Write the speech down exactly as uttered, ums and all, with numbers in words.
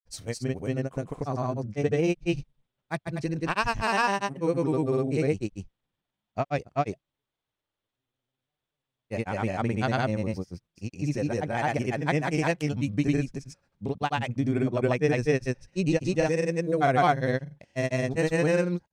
Swimming across the bay. I didn't away. Oh, oh, yeah. Yeah, I mean, I mean, I mean, it was easy that I can't be big, black, do like this. He doesn't know water, and